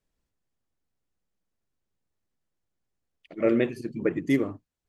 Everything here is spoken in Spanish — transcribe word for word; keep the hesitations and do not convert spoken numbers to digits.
Realmente es competitiva.